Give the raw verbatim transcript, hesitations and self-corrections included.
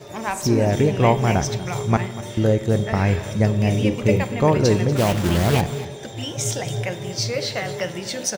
เสียเรียกร้องมาหนักมันเลยเกินไปยังไงยูเครนก็เลยไม่ยอมอยู่แล้วแหละ